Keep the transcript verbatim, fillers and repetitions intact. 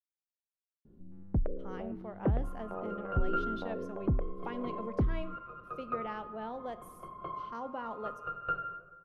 Time for us as in a relationship. So we finally, over time, figured out, well, let's, how about let's